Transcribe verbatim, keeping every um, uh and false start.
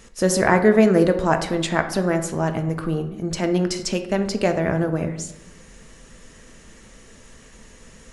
So Sir Agravaine laid a plot to entrap Sir Launcelot and the Queen, intending to take them together unawares.